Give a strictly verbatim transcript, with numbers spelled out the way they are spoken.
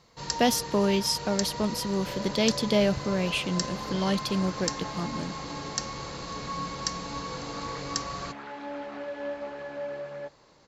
Best boys are responsible for the day-to-day operation of the lighting or grip department.